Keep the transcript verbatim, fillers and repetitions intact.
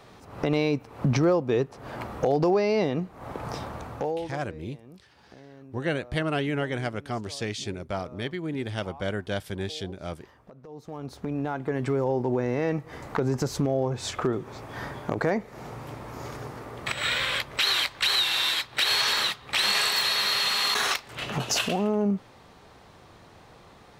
an eighth drill bit all the way in. All Academy. The way in. And, We're gonna, uh, Pam and I, you and I are gonna have a conversation about maybe we need to have a better definition of it. But those ones we're not gonna drill all the way in because it's a smaller screw. Okay. That's one.